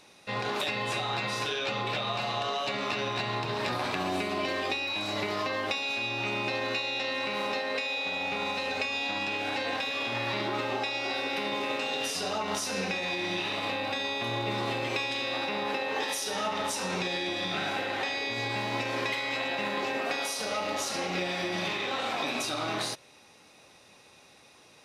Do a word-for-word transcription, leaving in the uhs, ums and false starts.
To me, it's up to me, it's up to me in times.